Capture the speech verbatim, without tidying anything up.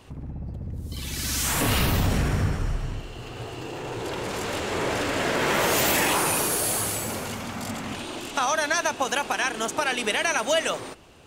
Ahora nada podrá pararnos para liberar al abuelo.